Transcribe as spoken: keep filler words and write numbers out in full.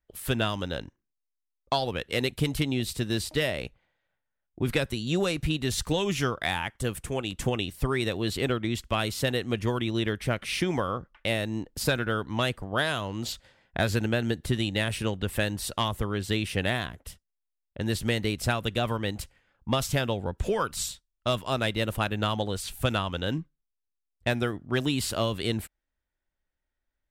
phenomenon. All of it. And it continues to this day. We've got the U A P Disclosure Act of twenty twenty-three that was introduced by Senate Majority Leader Chuck Schumer and Senator Mike Rounds as an amendment to the National Defense Authorization Act. And this mandates how the government must handle reports of unidentified anomalous phenomenon and the release of information.